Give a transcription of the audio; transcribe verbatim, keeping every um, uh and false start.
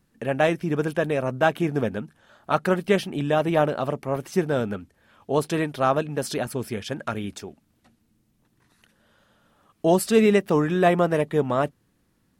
രണ്ടായിരത്തി ഇരുപതിൽ തന്നെ റദ്ദാക്കിയിരുന്നുവെന്നും അക്രഡിറ്റേഷൻ ഇല്ലാതെയാണ് അവർ പ്രവർത്തിച്ചിരുന്നതെന്നും ഓസ്ട്രേലിയൻ ട്രാവൽ ഇൻഡസ്ട്രി അസോസിയേഷൻ അറിയിച്ചു. ഓസ്ട്രേലിയയിലെ തൊഴിലില്ലായ്മ നിരക്ക്